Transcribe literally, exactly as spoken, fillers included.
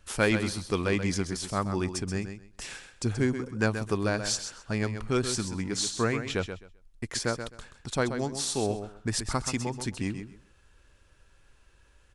favours of the ladies of his family to me, to whom, nevertheless, I am personally a stranger, except that I once saw Miss Patty Montague,